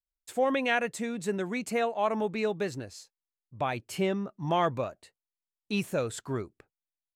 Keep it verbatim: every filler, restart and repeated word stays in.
Transforming Attitudes in the Retail Automobile Business by Tim Marbut, Ethos Group.